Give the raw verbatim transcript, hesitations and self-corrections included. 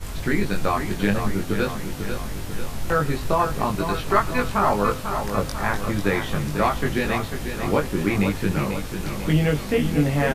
Strees and Doctor Jennings is to share his thoughts on the destructive power of accusation. Doctor Jennings, what do we need to know? Well, you know, Satan has